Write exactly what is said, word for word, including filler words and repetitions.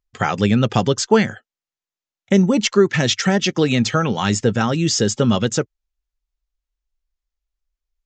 proudly in the public square? And which group has tragically internalized the value system of its